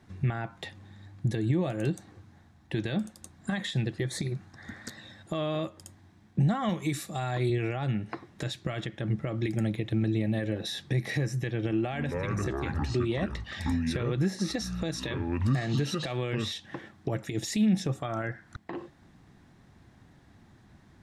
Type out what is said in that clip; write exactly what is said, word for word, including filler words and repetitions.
mapped the U R L to the action that we have seen. Uh, now if I run this project, I'm probably going to get a million errors because there are a lot of things that we have to do yet. So this is just the first step, and this covers what we have seen so far.